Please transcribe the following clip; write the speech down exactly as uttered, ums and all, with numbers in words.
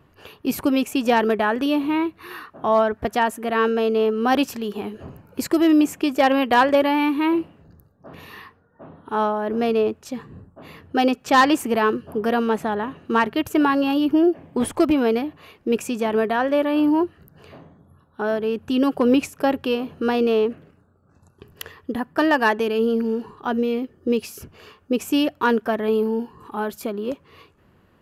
इसको mixie jar में डाल दिए हैं और पचास ग्राम मैंने मरीच ली है, इसको भी मिक्सी जार में डाल दे रहे हैं। और मैंने च, मैंने चालीस ग्राम गरम मसाला मार्केट से मांगे आई हूँ, उसको भी मैंने मिक्सी जार में डाल दे रही हूँ। और ये तीनों को मिक्स करके मैंने ढक्कन लगा दे रही हूँ। अब मैं मिक्स मिक्सी ऑन कर रही हूँ और चलिए